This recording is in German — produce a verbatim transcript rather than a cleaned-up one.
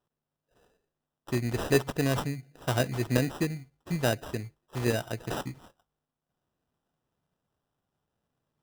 Gegen Geschlechtsgenossen verhalten sich Männchen und Weibchen sehr aggressiv.